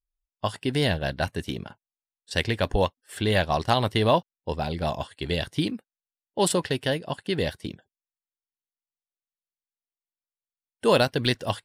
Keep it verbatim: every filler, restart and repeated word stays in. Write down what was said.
arkivere dette teamet. Så jeg klikker på flere alternativer og velger arkiver team, og så klikker jeg arkiver team. Da er dette blitt ark